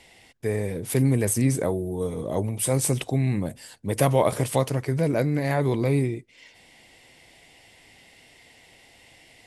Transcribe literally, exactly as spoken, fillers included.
فيلم لذيذ او او مسلسل تكون متابعه اخر فتره كده، لان قاعد والله.